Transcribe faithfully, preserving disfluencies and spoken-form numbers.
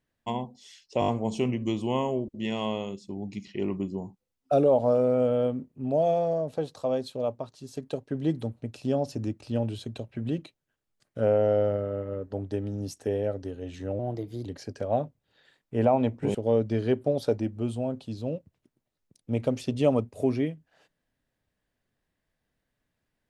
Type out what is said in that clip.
Hein, c'est en fonction du besoin ou bien euh, c'est vous qui créez le besoin? Alors, euh, moi, en fait, je travaille sur la partie secteur public. Donc, mes clients, c'est des clients du secteur public. Euh, donc des ministères, des régions, des villes, et cetera. Et là, on est plus Oui. sur euh, des réponses à des besoins qu'ils ont. Mais comme je t'ai dit, en mode projet,